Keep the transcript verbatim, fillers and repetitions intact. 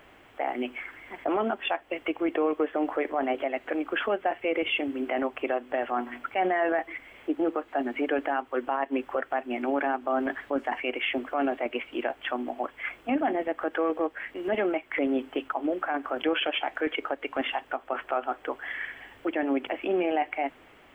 tenni. Vannak pedig úgy dolgozunk, hogy van egy elektronikus hozzáférésünk, minden okirat be van szkennelve, így nyugodtan az irodából bármikor, bármilyen órában hozzáférésünk van az egész iratcsomóhoz. Nyilván ezek a dolgok nagyon megkönnyítik a munkánkat, gyorsaság, költséghatékonyság tapasztalható. Ugyanúgy az e-maileket